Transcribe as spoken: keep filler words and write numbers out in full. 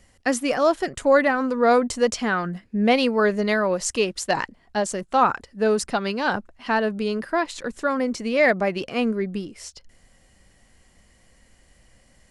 As the elephant tore down the road to the town, many were the narrow escapes that, as I thought, those coming up had of being crushed or thrown into the air by the angry beast.